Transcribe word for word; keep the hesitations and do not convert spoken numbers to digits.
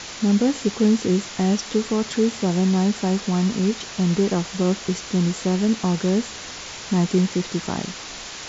Number sequence is S two four three seven nine five one H and date of birth is twenty-seven August nineteen fifty-five.